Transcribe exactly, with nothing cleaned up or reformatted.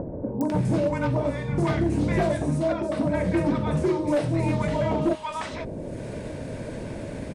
When I'm playing the work, when this is just a circle, when I do what I do, when I'm